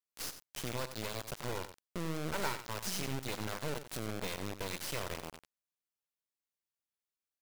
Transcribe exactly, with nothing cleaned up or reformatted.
天我一样真好。嗯。啊，若若心情若好，自然就会少年。